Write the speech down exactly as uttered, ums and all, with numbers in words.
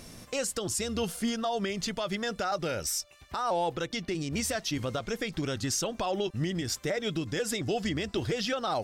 estão sendo finalmente pavimentadas. A obra, que tem iniciativa da Prefeitura de São Paulo, Ministério do Desenvolvimento Regional